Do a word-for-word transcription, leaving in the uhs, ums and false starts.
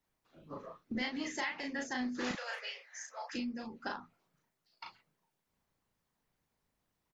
Then he sat in the sun for a doorway, smoking the hookah.